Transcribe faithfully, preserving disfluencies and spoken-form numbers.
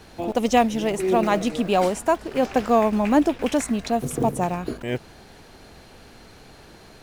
Dowiedziałam się, że jest strona Dziki Białystok i od tego momentu uczestniczę w spacerach.